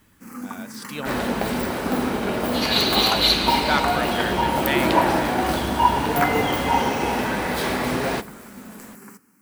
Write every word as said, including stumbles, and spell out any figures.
Uh, stealing backbreakers and bangs.